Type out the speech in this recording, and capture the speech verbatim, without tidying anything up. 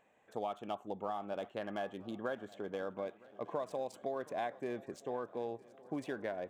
to watch enough LeBron that I can't imagine he'd register there. But across all sports, active, historical, who's your guy?